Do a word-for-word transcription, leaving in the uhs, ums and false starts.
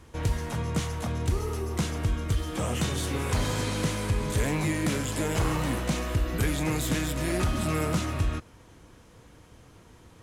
Наши сны, деньги есть деньги, бизнес есть бизнес.